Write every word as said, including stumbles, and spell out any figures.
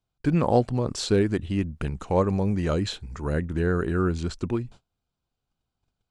Didn't Altamont say that he had been caught among the ice and dragged there irresistibly?